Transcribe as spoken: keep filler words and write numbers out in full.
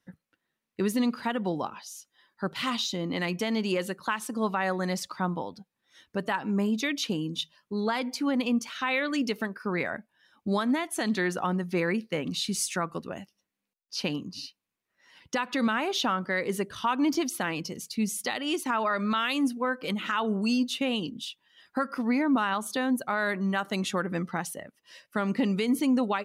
It was an incredible loss. Her passion and identity as a classical violinist crumbled. But that major change led to an entirely different career, one that centers on the very thing she struggled with: change. Doctor Maya Shankar is a cognitive scientist who studies how our minds work and how we change. Her career milestones are nothing short of impressive, from convincing the White